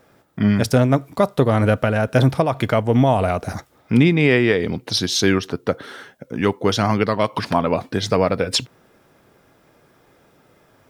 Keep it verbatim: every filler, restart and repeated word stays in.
Mm. Ja sitten no, kattokaa niitä pelejä, että ei se nyt halakkikaan voi maaleja tehdä. Niin, niin, ei, ei, mutta siis se just, että joukkueeseen hankitaan kakkosmaalivahtia sitä varten, että se